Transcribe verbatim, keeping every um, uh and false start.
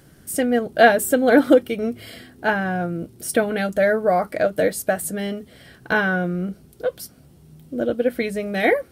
simil uh, similar looking um, stone out there, rock out there, specimen. Um, oops, a little bit of freezing there.